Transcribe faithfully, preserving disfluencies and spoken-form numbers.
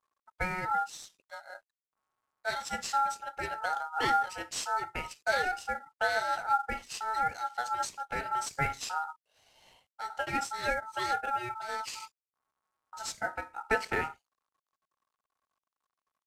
Descarta